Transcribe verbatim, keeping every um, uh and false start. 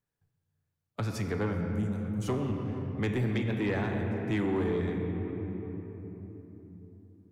Og så tænker jeg, hvad mener personen? Men det han mener, det er, det er jo... Øh,